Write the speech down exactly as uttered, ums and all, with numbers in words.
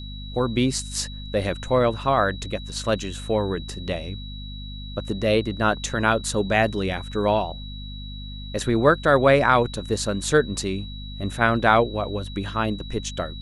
Poor beasts, they have toiled hard to get the sledges forward today. But the day did not turn out so badly after all. As we worked our way out of this uncertainty and found out what was behind the pitch dark